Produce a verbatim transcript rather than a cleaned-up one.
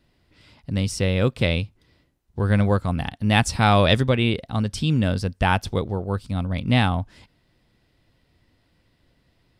and they say, okay, we're going to work on that. And that's how everybody on the team knows that that's what we're working on right now.